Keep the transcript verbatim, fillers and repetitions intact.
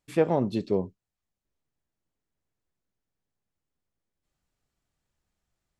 différentes, dis-toi.